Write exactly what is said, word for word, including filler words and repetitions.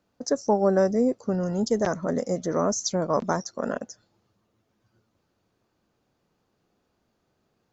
فوق‌العاده کنونی که در حال اجراست رقابت کند.